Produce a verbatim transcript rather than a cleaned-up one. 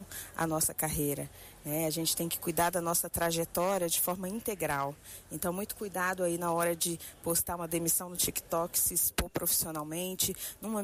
a nossa carreira. É, a gente tem que cuidar da nossa trajetória de forma integral. Então, muito cuidado aí na hora de postar uma demissão no TikTok, se expor profissionalmente, numa